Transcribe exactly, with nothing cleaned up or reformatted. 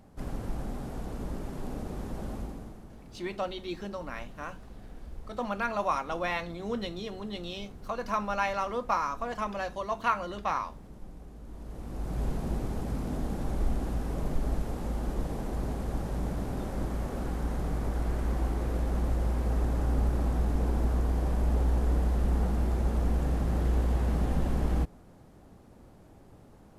ชีวิตตอนนี้ดีขึ้นตรงไหนฮะก็ต้องมานั่งระหวาดระแวงงู้นอย่างนี้งู้นอย่างนี้เขาจะทำอะไรเราหรือเปล่าเขาจะทำอะไรคนรอบข้างเราหรือเปล่า